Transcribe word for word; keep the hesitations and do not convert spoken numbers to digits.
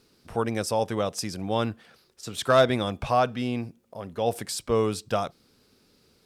supporting us all throughout season one, subscribing on Podbean, on golf exposed dot